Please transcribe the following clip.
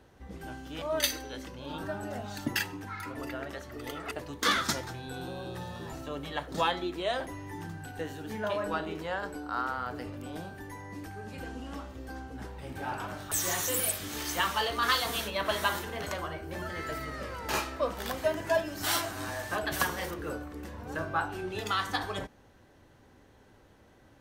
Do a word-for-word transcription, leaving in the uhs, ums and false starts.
Kaki tutup dekat sini. Kita pegang dekat sini. Kita tutup macam ni. So inilah kuali dia. Kita zoom sikit kualinya. Ah, tengok ni. Nak pegang. Biasa ni. Yang paling mahal yang ini, yang paling bagus ni nak tengok ni. Ni macam ni tak suka. Apa? Pemegang dia kayu sih. Tahu tak kenapa saya suka? Sebab ini masak boleh